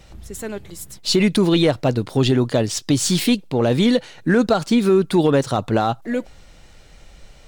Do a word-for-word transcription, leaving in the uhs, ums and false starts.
C'est ça notre liste. Chez Lutte ouvrière, pas de projet local spécifique pour la ville. Le parti veut tout remettre à plat. Le